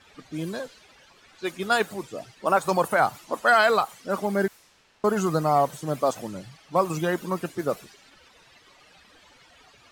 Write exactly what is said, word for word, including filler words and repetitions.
ότι είναι, ξεκινάει η πουτσα. Φωνάξτε το Μορφέα. Μορφέα, έλα. Έχουμε μερικοί που ορίζονται να συμμετάσχουν. Βάλτε τους για ύπνο και πίδα του.